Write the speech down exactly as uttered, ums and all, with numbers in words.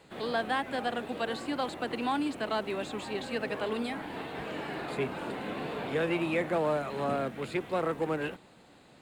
La data de recuperació dels patrimonis de Ràdio Associació de Catalunya? Sí, jo diria que la, la possible recuperació